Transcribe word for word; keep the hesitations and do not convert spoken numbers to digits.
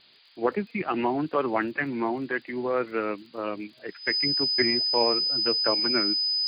what is the amount or one-time amount that you are uh, um, expecting to pay for the terminals